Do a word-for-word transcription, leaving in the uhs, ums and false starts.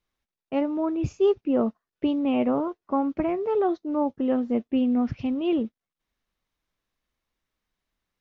El municipio pinero comprende los núcleos de Pinos Genil.